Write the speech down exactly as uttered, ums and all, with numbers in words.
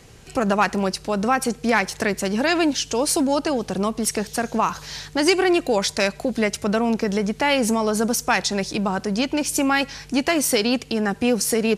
Продаватимуть по двадцять п'ять - тридцять гривень щосуботи у тернопільських церквах. На зібрані кошти куплять подарунки для дітей з малозабезпечених і багатодітних сімей, дітей-сиріт і напівсиріт.